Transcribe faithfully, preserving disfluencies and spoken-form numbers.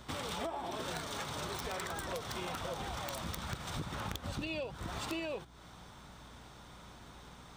Steal! Steal!